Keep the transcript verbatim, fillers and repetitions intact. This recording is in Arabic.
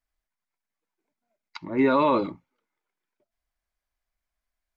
هي اه